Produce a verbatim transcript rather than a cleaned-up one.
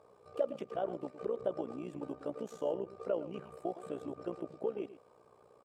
que abdicaram do protagonismo do canto solo para unir forças no canto coletivo.